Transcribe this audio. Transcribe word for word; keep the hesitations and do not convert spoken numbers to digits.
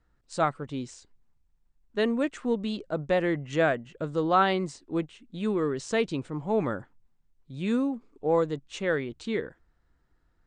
Socrates: Then which will be a better judge of the lines which you were reciting from Homer, you or the charioteer?